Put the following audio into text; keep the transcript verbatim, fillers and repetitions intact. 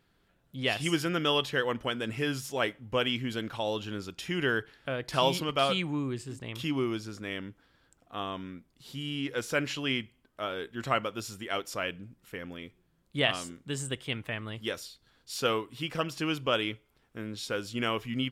Yes. He was in the military at one point, and then his like buddy who's in college and is a tutor uh, tells Ki- him about... Ki-Woo is his name. Ki-Woo is his name. Um, he essentially... Uh, you're talking about this is the outside family. Yes, um, this is the Kim family. Yes. So he comes to his buddy and says, you know, if you need